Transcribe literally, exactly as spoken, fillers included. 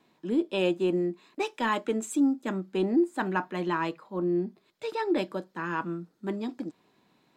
หรือแอร์เย็นได้กลายเป็นสิ่งจำเป็นสำหรับหลายๆคนแต่อย่างใดก็ตามมันยังเป็น